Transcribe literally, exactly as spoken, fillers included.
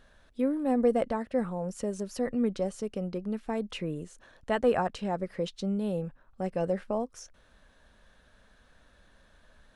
You remember that Doctor Holmes says of certain majestic and dignified trees that they ought to have a Christian name, like other folks?